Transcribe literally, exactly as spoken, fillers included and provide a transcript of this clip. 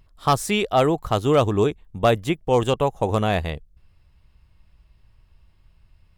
সাঁচী আৰু খাজুৰাহোলৈ বাহ্যিক পৰ্যটক সঘনাই আহে।